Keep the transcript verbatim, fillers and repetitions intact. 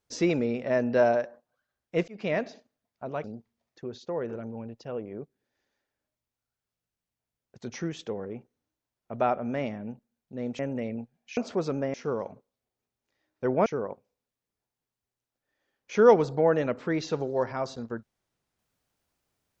see me. And uh, if you can't, I'd like to a story that I'm going to tell you. It's a true story about a man named named once was a man Shurl. There was Shurl. Shurl was born in a pre-Civil War house in Virginia.